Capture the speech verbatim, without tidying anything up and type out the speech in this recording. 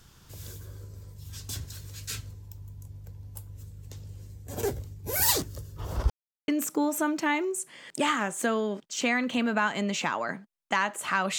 In school sometimes. Yeah, so Sharon came about in the shower. That's how